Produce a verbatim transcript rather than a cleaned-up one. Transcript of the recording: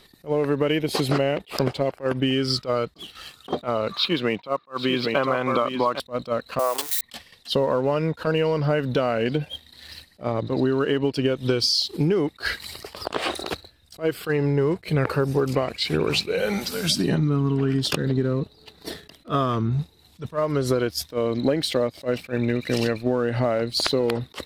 Hello, everybody. This is Matt from Top R Bs. Dot, uh, excuse me, Top R Bs M N dot blogspot dot com. So our one Carniolan hive died, uh, but we were able to get this nuke, five-frame nuke in our cardboard box here. Where's the end? There's the end. The little lady's trying to get out. Um, the problem is that it's the Langstroth five-frame nuke, and we have Warre hives. So